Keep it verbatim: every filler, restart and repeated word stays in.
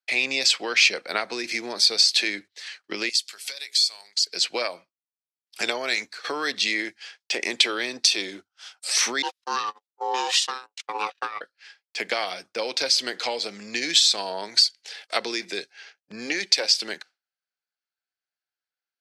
spontaneous worship. And I believe he wants us to release prophetic songs as well. And I want to encourage you to enter into free to God. The Old Testament calls them new songs. I believe the New Testament